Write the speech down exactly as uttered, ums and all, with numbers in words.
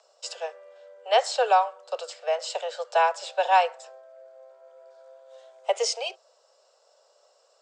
net zolang tot het gewenste resultaat is bereikt. Het is niet